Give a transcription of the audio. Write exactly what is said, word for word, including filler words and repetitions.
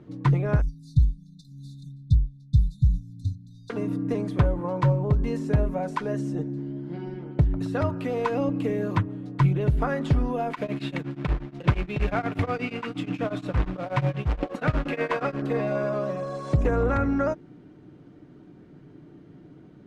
Nigga, if things were wrong, I hold this as lesson. It's okay, okay, you define true affection. It may be hard for you to trust somebody. It's okay, okay, girl, I know.